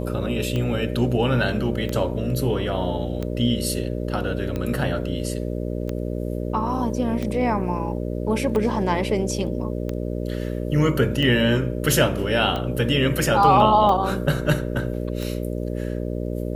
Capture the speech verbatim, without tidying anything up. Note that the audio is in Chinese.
可能也是因为读博的难度比找工作要低一些，它的这个门槛要低一些。哦，竟然是这样吗？博士不是很难申请吗？因为本地人不想读呀，本地人不想动脑。哦